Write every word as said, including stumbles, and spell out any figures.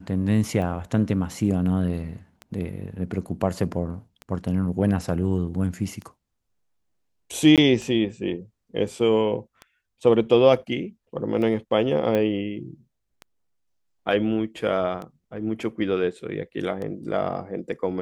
tendencia bastante masiva, ¿no? de, de- de preocuparse por, por tener buena salud, buen físico. Sí, sí, sí. Eso, sobre todo aquí, por lo menos en España, hay, hay mucha, hay mucho cuidado de eso. Y aquí la gente, la gente come